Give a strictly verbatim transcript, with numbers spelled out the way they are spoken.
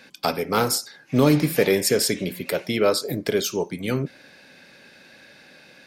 Además, no hay diferencias significativas entre su opinión